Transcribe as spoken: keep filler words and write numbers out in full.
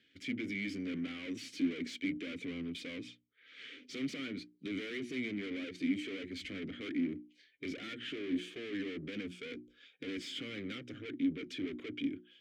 too busy using their mouths to like speak death around themselves. Sometimes the very thing in your life that you feel like is trying to hurt you is actually for your benefit, and it's trying not to hurt you but to equip you.